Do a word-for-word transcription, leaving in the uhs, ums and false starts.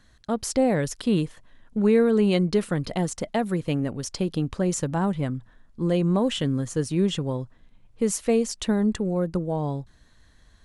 Upstairs, Keith, wearily indifferent as to everything that was taking place about him, lay motionless as usual, his face turned toward the wall.